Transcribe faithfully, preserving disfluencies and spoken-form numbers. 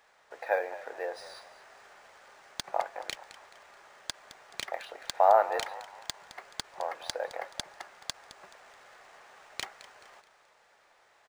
the coding for this. If I can actually find it. Hold on a second.